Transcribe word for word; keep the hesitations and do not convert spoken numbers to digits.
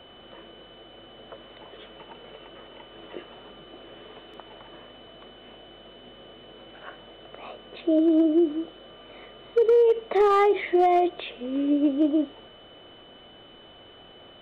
情离太水去。